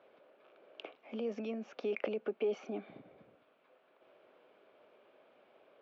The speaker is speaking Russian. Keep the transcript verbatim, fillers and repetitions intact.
лезгинские клипы песни